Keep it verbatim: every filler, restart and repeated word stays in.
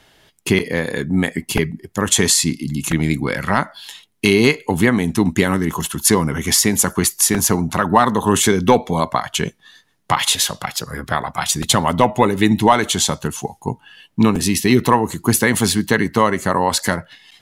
che, eh, che processi i crimini di guerra e ovviamente un piano di ricostruzione, perché senza, quest- senza un traguardo che succede dopo la pace, pace, so, pace, per la pace, diciamo, dopo l'eventuale cessato il fuoco, non esiste. Io trovo che questa enfasi sui territori, caro Oscar,